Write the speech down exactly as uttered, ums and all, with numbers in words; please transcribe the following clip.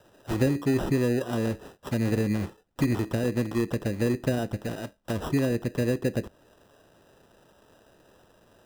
s veľkou silou, ale samozrejme, tým, že tá energia je taká veľká a taká tá sila je taká veľká, tak